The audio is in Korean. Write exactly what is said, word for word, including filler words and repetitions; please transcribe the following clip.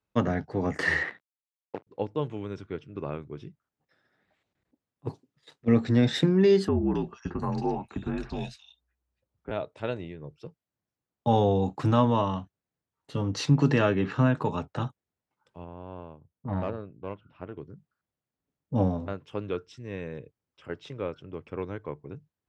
더 나을 것 같아. 어 어떤 부분에서 그게 좀 더 나은 거지? 어 몰라 그냥 심리적으로 그게 더 나은 것 같기도 해서. 그냥 다른 이유는 없어? 어 그나마 좀 친구 대하기 편할 것 같다? 아. 어. 나는 너랑 좀 다르거든. 어. 난 전 여친의 절친과 좀 더 결혼할 것 같거든.